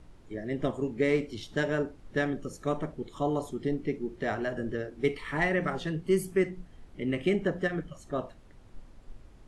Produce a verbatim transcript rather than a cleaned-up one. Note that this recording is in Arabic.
يعني انت المفروض جاي تشتغل تعمل تاسكاتك وتخلص وتنتج وبتاع، لا ده انت بتحارب عشان تثبت انك انت بتعمل تاسكاتك.